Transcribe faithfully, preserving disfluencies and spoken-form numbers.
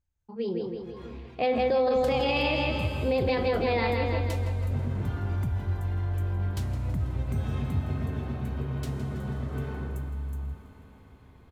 vino. Entonces, me, me, me, me da esa.